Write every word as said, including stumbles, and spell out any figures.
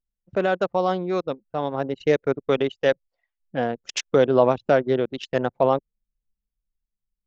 Kafelerde falan yiyordum. Tamam hani şey yapıyorduk böyle işte e, küçük böyle lavaşlar geliyordu içlerine falan.